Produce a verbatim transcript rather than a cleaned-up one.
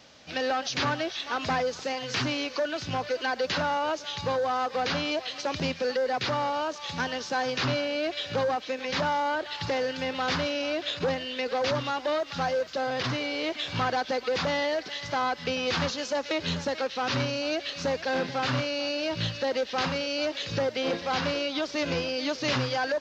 Me lunch money and buy a Sensi. Couldn't smoke it now the class. Go a gully. Some people did a pass and inside me. Go off in me yard. Tell me mommy. When me go home about five thirty. Mother take the belt. Start beat me. She say circle for me. Circle for me. Steady for me. Steady for me. You see me. You see me. I look